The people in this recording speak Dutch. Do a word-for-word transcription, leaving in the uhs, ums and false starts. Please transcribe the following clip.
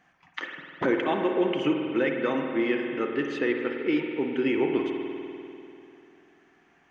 Uit ander onderzoek blijkt dan weer dat dit cijfer één op driehonderd